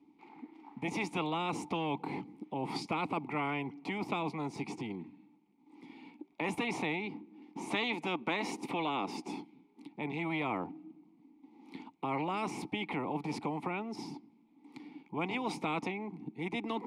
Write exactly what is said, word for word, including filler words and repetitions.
This is the last talk of Startup Grind two thousand sixteen. As they say, save the best for last. And here we are. Our last speaker of this conference, when he was starting, he did not